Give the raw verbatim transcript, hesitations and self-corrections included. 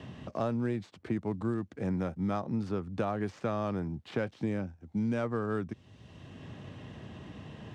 unreached people group in the mountains of Dagestan and Chechnya have never heard the